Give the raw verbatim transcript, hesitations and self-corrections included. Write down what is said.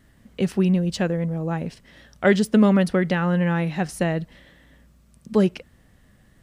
if we knew each other in real life, are just the moments where Dallin and I have said, like,